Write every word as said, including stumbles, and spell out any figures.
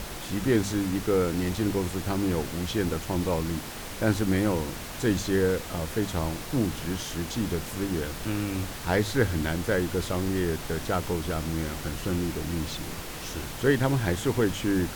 即便是一个年轻的公司，他们有无限的创造力，但是没有这些呃非常物质实际的资源，嗯，还是很难在一个商业的架构下面很顺利的运行。是，所以他们还是会去